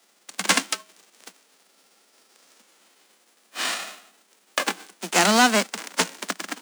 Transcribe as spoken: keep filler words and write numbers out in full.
You gotta love it.